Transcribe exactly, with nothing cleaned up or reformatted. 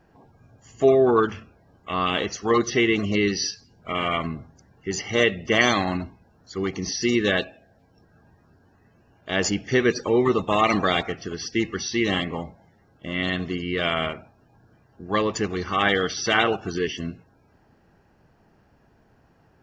forward. Uh, it's rotating his um, his head down, so we can see that as he pivots over the bottom bracket to the steeper seat angle and the uh, relatively higher saddle position,